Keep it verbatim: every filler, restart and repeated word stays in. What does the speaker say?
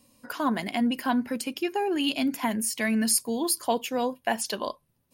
common and become particularly intense during the school's cultural festival.